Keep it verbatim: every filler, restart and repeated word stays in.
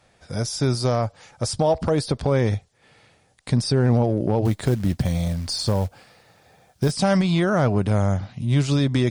This is uh, a small price to play, considering what what we could be paying. So this time of year, I would uh, usually be